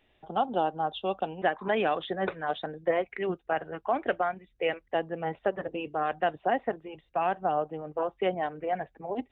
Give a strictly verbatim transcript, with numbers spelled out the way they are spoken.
un atgādināt šo, ka nedētu nejauši nezināšanas dēļ kļūt par kontrabandistiem, tad mēs sadarbībā ar dabas aizsardzības pārvaldi un valsts ieņēmuma dienesta muitas